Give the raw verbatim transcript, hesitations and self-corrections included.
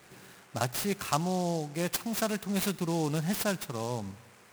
마치 감옥의 창살을 통해서 들어오는 햇살처럼